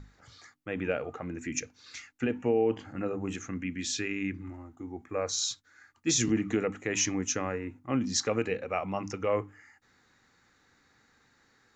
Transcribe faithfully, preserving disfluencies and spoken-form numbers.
maybe that will come in the future. Flipboard, another widget from B B C, Google Plus. This is a really good application, which I only discovered it about a month ago.